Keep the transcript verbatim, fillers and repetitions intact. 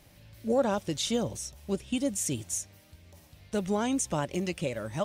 Ward off the chills with heated seats. The blind spot indicator helps